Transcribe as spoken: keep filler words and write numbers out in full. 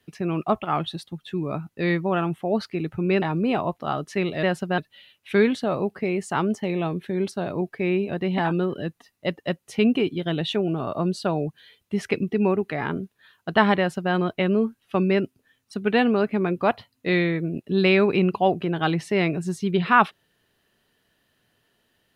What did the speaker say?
til nogle opdragelsesstrukturer, øh, hvor der er nogle forskelle på mænd, der er mere opdraget til, at det altså været følelser er okay, samtaler om følelser er okay, og det her med at, at, at tænke i relationer og omsorg, det, skal, det må du gerne. Og der har det altså været noget andet for mænd. Så på den måde kan man godt øh, lave en grov generalisering, og så sige, at vi har